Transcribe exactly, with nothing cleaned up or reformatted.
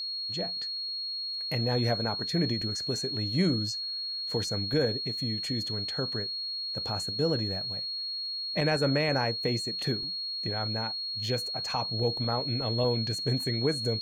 reject. And now you have an opportunity to explicitly use for some good if you choose to interpret the possibility that way. And as a man, I face it too. You know, I'm not just atop woke mountain alone dispensing wisdom.